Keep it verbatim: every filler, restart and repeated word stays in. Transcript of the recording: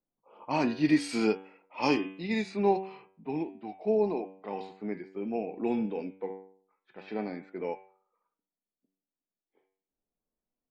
あ、イギリス。はい。イギリスの、ど、どこのがおすすめです？もう、ロンドンとしか知らないんですけど。